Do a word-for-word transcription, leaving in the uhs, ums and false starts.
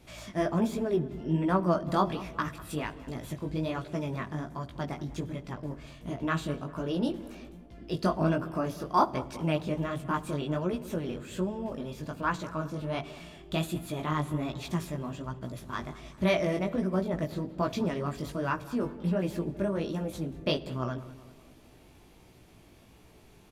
Oni su imali mnogo dobrih akcija sakupljanja i otklanjanja otpada i đubreta u našoj okolini, i to onog koje su opet neki od nas bacili na ulicu ili u šumu, ili su to flaše, konzerve, kesice razne i šta sve može u otpad da spada. Pre nekoliko godina kad su počinjali uopšte svoju akciju, imali su u prvoj, ja mislim, pet volontera